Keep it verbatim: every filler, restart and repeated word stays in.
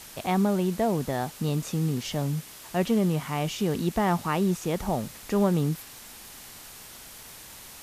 Emily Doe 的年轻女生，而这个女孩是有一半华裔血统，中文名字